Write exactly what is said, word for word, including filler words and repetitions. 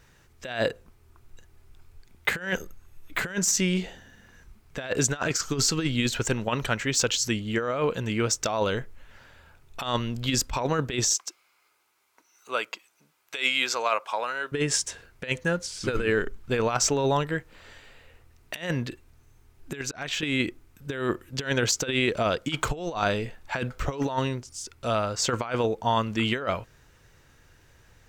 that current currency that is not exclusively used within one country, such as the euro and the U S dollar, um, use polymer-based, like they use a lot of polymer-based banknotes, so mm-hmm. they're they last a little longer. And there's actually there during their study, uh, E. coli had prolonged uh, survival on the euro.